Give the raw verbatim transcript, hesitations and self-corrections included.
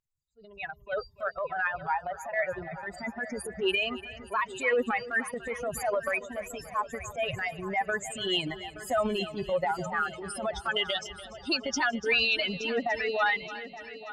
going to be on a float for Oatland Island Wildlife Center. It'll be my first time participating. Last year was my first official celebration of Saint Patrick's Day, and I've never seen so many people downtown. It was so much fun to just paint the town green and be with everyone.